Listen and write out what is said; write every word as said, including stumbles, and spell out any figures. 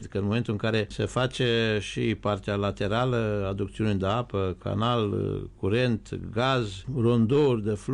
Că în momentul în care se face și partea laterală, aducțiune de apă, canal, curent, gaz, rondouri de flux,